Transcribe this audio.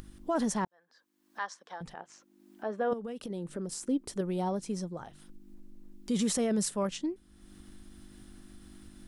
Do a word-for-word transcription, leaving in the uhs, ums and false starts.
"What has happened?" asked the Countess, as though awakening from a sleep to the realities of life. "Did you say a misfortune?"